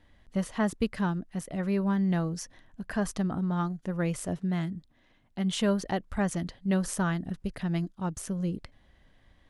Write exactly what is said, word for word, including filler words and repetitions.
This has become, as everyone knows, a custom among the race of men, and shows at present no sign of becoming obsolete.